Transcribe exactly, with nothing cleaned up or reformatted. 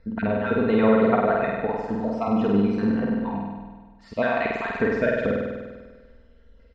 And I know that they already have like headquarters in Los Angeles and, and um, et cetera, et cetera.